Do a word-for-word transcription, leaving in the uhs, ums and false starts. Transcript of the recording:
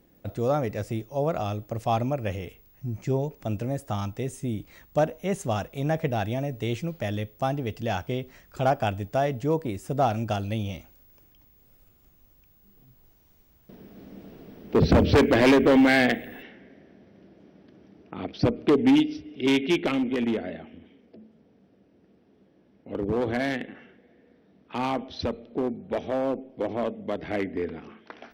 चौदह ਵਿੱਚ ਅਸੀਂ ਓਵਰਆਲ ਪਰਫਾਰਮਰ ਰਹੇ जो पंद्रहवें स्थान ते सी, पर इस बार इन्हां खिडारियां ने देश नूं पहले पंज विच लिया के खड़ा कर दिता है, जो कि साधारण गल नहीं है। तो सबसे पहले तो मैं आप सबके बीच एक ही काम के लिए आया हूं, और वो है आप सबको बहुत बहुत बधाई देना।